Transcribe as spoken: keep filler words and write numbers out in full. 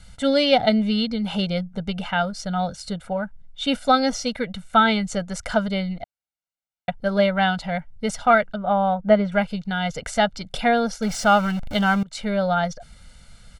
Julia envied and hated the big house and all it stood for. She flung a secret defiance at this coveted that lay around her, this heart of all that is recognized, accepted, carelessly sovereign in our materialized.